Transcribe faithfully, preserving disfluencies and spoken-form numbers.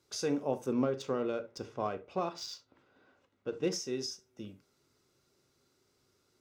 of the Motorola Defy Plus, but this is the